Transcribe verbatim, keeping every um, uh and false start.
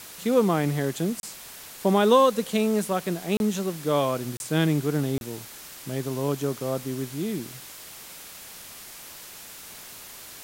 Cure my inheritance. For my lord the king is like an angel of God in discerning good and evil. May the Lord your God be with you.